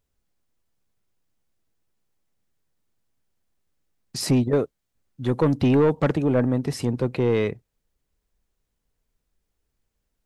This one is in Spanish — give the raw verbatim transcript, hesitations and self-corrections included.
Sí, yo, yo contigo particularmente siento que